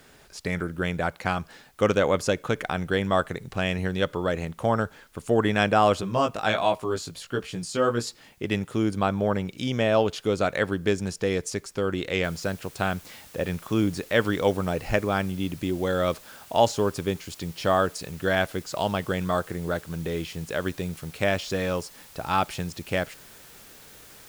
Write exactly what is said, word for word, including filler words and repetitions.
standard grain dot com. Go to that website, click on Grain Marketing Plan here in the upper right-hand corner. For forty-nine dollars a month, I offer a subscription service. It includes my morning email, which goes out every business day at six thirty a.m. Central Time. That includes every overnight headline you need to be aware of, all sorts of interesting charts and graphics, all my grain marketing recommendations, everything from cash sales to options to capture.